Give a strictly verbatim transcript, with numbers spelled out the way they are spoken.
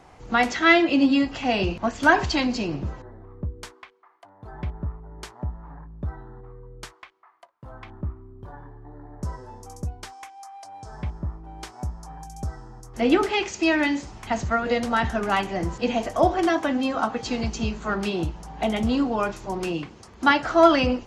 My time in the U K was life-changing. The U K experience has broadened my horizons. It has opened up a new opportunity for me and a new world for me. My calling